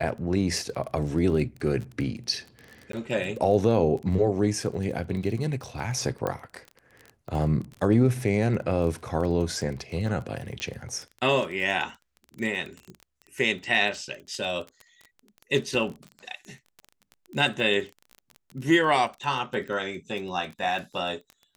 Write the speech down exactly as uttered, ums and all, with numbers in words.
at least a, a really good beat. Okay. Although more recently, I've been getting into classic rock. Um, are you a fan of Carlos Santana by any chance? Oh yeah, man, fantastic. So it's a not to veer off topic or anything like that, but